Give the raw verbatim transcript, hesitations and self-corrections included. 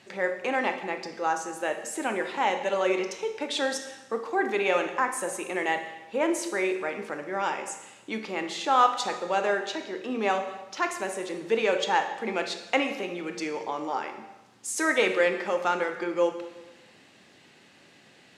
A pair of internet-connected glasses that sit on your head that allow you to take pictures, record video, and access the internet hands-free right in front of your eyes. You can shop, check the weather, check your email, text message, and video chat, pretty much anything you would do online. Sergey Brin, co-founder of Google,